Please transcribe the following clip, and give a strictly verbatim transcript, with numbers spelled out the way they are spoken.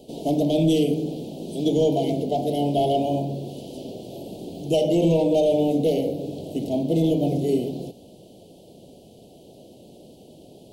కొంతమంది ఎందుకో మా ఇంటి పక్కనే ఉండాలనో దగ్గరలో ఉండాలనో అంటే ఈ కంపెనీలో మనకి